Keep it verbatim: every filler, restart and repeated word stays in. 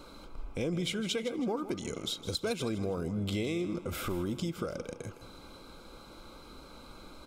And be sure to check out more videos, especially more Game Freaky Friday.